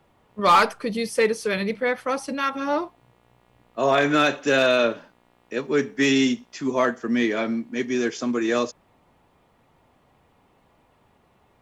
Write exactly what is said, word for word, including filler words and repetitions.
Rod, could you say the Serenity Prayer for us in Navajo? Oh, I'm not, uh, it would be too hard for me. I'm, maybe there's somebody else.